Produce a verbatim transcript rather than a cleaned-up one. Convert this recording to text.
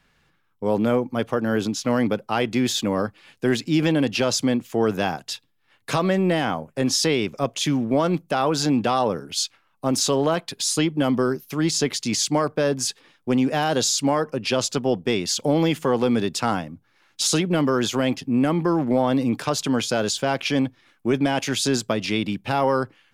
Well, no, my partner isn't snoring, but I do snore. There's even an adjustment for that. Come in now and save up to one thousand dollars on select Sleep Number three sixty smart beds when you add a smart adjustable base, only for a limited time. Sleep Number is ranked number one in customer satisfaction with mattresses by J D Power,